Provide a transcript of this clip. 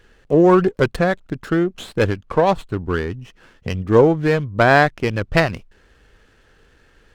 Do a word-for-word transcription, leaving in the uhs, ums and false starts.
Ord attacked the troops that had crossed the bridge and drove them back in a panic.